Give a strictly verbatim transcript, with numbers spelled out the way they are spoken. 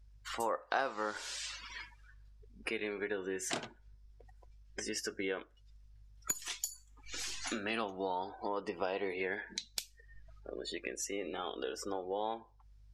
forever getting rid of this. This used to be a middle wall or a divider here. As you can see, now there's no wall.